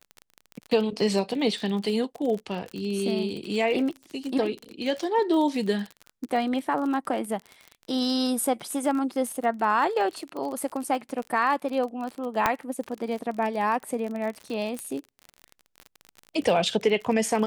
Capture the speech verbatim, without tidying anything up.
Que eu não exatamente, que eu não tenho culpa. Sim. E e E aí me e então, me e eu tô na dúvida. então, e me fala uma coisa, e você precisa muito desse trabalho ou, tipo, você consegue trocar? Teria algum outro lugar que você poderia trabalhar que seria melhor do que esse? Então, acho que eu teria que começar